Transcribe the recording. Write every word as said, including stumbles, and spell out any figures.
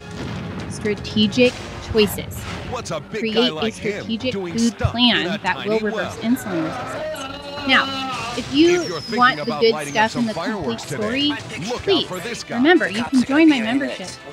Strategic choices. What's a big Create guy like a strategic food plan that will reverse well. insulin resistance. Now, if you if want the good stuff in the complete story, today, please remember you can join my membership.